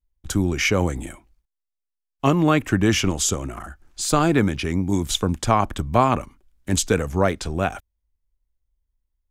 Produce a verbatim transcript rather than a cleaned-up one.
the tool is showing you. Unlike traditional sonar, side imaging moves from top to bottom instead of right to left.